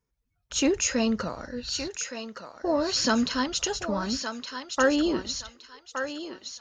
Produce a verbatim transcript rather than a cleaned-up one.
Two train cars, two train cars, or sometimes just or one, sometimes just are used, one, are used.